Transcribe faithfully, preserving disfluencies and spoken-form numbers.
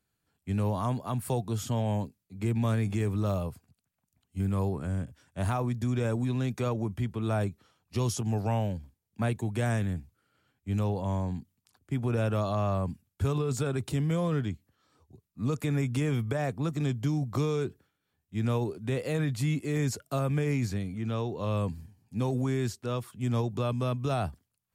You know, I'm I'm focused on give money, give love. You know, and, and how we do that, we link up with people like Joseph Marone, Michael Guinan, you know, um, people that are um, pillars of the community, looking to give back, looking to do good. You know, their energy is amazing, you know, um, no weird stuff, you know, blah, blah, blah.